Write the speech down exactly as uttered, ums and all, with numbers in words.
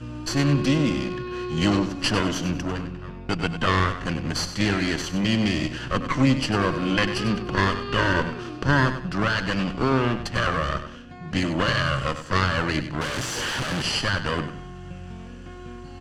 Indeed, you've chosen to encounter the dark and mysterious Mimi, a creature of legend, part dog, part dragon, all terror. Beware her fiery breath and shadowed